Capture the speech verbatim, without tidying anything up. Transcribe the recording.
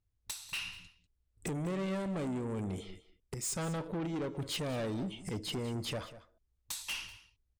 Emmere y'amayuuni esaana kuliira ku kyayi ekyenkya.